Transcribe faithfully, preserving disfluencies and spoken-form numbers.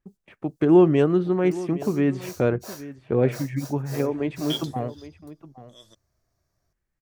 tipo, pelo menos umas cinco vezes, cara. Eu acho o jogo realmente muito bom.